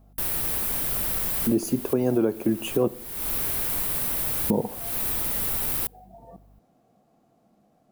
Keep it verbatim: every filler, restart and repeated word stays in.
Les citoyens de la culture... Bon.